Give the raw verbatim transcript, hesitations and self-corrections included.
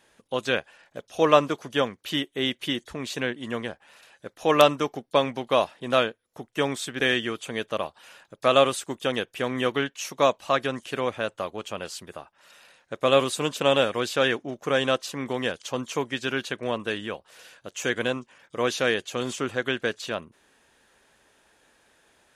어제 폴란드 국영 피에이피 통신을 인용해 폴란드 국방부가 이날 국경수비대의 요청에 따라 벨라루스 국경에 병력을 추가 파견키로 했다고 전했습니다. 벨라루스는 지난해 러시아의 우크라이나 침공에 전초기지를 제공한 데 이어 최근엔 러시아의 전술핵을 배치한